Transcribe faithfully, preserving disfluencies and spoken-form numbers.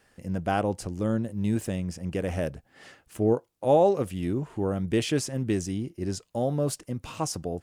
in the battle to learn new things and get ahead. For all of you who are ambitious and busy, it is almost impossible